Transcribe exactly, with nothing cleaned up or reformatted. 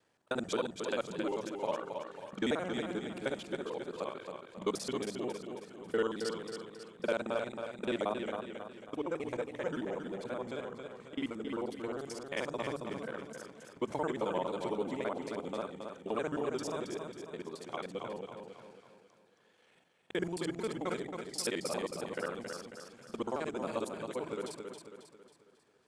That night, they got the women had everyone in the town there, even the girl's parents and the husband's parents. But part of the law that will be like the night, when everyone decided it was time to go. It was a good way, said the parents. The bride and the husband looked at it.